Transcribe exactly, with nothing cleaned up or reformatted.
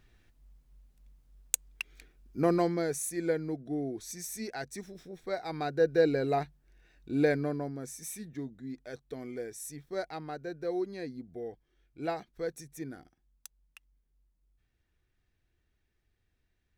Nɔnɔme si le nogo sisi atiƒuƒu ƒe amadede le la, le nɔnɔme sisi dzogoe etɔ̃ le si ƒe amadedewo nye yibɔ la ƒe titina.